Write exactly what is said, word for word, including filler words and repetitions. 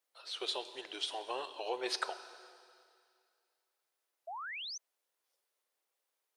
soixante mille deux cent vingt Romescan.